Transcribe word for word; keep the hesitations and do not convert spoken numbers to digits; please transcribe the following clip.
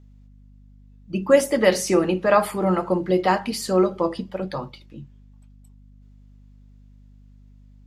Di queste versioni però furono completati solo pochi prototipi.